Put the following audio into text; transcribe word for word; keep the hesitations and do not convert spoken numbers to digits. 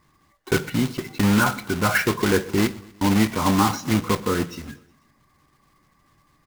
Topic est une marque de barres chocolatées vendue par Mars Incorporated.